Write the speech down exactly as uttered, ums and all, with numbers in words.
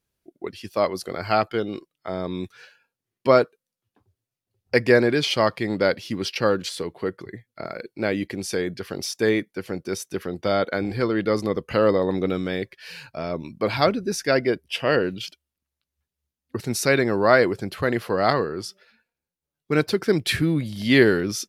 what he thought was going to happen. Um, but again, it is shocking that he was charged so quickly. Uh, now you can say different state, different this, different that, and Hillary does know the parallel I'm going to make. Um, but how did this guy get charged with inciting a riot within twenty-four hours when it took them two years